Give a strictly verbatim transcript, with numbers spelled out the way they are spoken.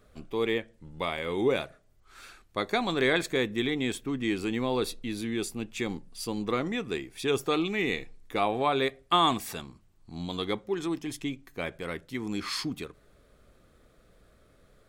конторе BioWare. Пока монреальское отделение студии занималось известно чем с Андромедой, все остальные ковали Anthem, многопользовательский кооперативный шутер.